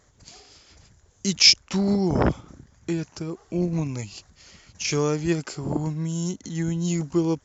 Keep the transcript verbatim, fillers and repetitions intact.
и что это умный человек в уме и у них было